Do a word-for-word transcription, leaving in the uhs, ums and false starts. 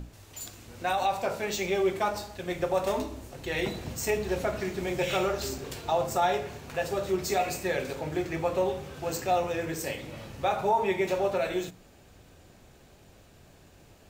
Now after finishing here, we cut to make the bottom, okay? Send to the factory to make the colors outside. That's what you'll see upstairs, the completely bottle with color and everything. Back home, you get the bottle and use